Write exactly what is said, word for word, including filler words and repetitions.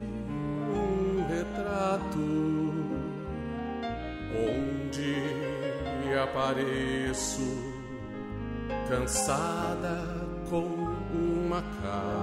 Um retrato onde apareço cansada com uma cara.